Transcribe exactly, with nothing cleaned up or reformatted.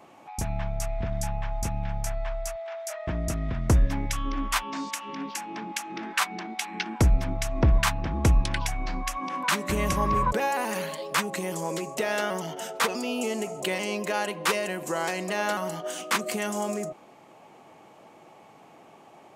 You can't hold me back, you can't hold me down. Put me in the game, gotta get it right now. You can't hold me back.